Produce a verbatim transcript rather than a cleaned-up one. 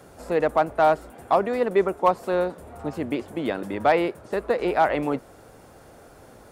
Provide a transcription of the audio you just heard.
Dia pantas, audio yang lebih berkuasa, fungsi Bixby yang lebih baik serta A R emoji